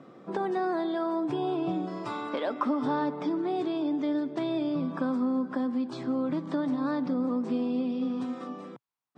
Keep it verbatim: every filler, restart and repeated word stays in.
तो ना लोगे, रखो हाथ मेरे दिल पे, कहो कभी छोड़ तो ना दोगे।